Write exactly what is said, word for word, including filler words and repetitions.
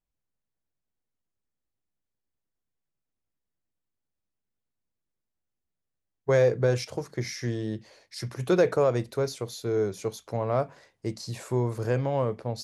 Ouais, bah, je trouve que je suis, je suis plutôt d'accord avec toi sur ce, sur ce point-là et qu'il faut vraiment euh, penser